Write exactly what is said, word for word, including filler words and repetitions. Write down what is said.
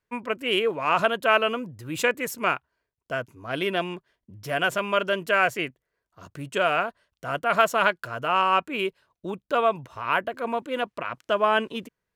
प्रति वाहनचालनं द्विषति स्म, तत् मलिनं जनसम्मर्दं च आसीत्, अपि च ततः सः कदापि उत्तमं भाटकमपि न प्राप्तवान् इति।